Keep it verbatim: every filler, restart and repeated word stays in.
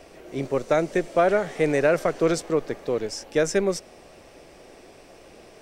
Importante para generar factores protectores. ¿Qué hacemos